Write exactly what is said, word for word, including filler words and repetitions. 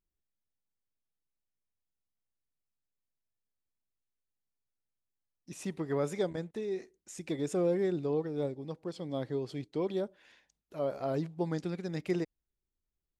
Y sí, porque básicamente, si querés saber el lore de algunos personajes o su historia, a- hay momentos en los que tenés que leer.